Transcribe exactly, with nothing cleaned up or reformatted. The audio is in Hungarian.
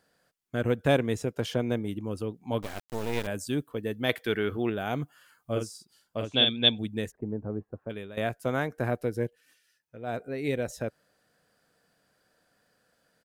mert hogy természetesen nem így mozog, magától érezzük, hogy egy megtörő hullám, az, az nem, nem úgy néz ki, mintha visszafelé lejátszanánk, tehát azért érezhet